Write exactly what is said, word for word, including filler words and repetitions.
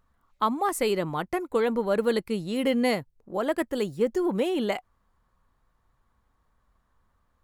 அம்மா செய்ற மட்டன் குழம்பு வறுவலுக்கு ஈடுன்னு உலகத்துல எதுவுமே இல்ல.